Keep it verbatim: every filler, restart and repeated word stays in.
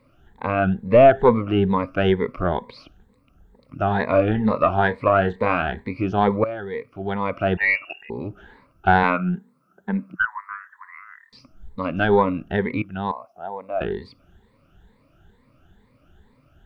Um, they're probably my favourite props that I own, like the High Flyers bag, because I wear it for when I play basketball, um, and no one knows what it is. Like, no one ever even asks, no one knows.